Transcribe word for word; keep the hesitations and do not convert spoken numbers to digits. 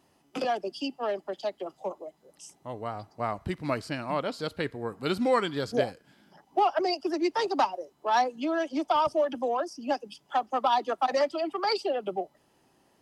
We are the keeper and protector of court records. Oh, wow. Wow. People might say, oh, that's just paperwork, but it's more than just yeah. that. Well, I mean, because if you think about it, right, you're, you file for a divorce, you have to pro- provide your financial information of divorce.